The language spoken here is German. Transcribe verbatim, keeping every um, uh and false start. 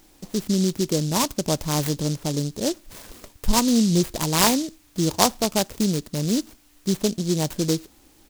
minütige Nordreportage drin verlinkt ist. Tommy nicht allein, die Rostocker Klinik-Nannies, die finden Sie natürlich